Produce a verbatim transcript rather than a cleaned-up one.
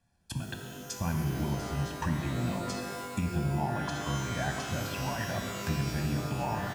Simon Willison's preview notes, Ethan Mollick's early access write-up, the NVIDIA blog.